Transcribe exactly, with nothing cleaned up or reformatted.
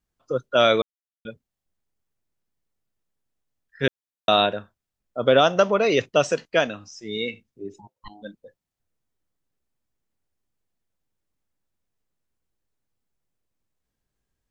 estaba con... Claro. Ah, pero anda por ahí, está cercano. Sí, sí, sí, totalmente.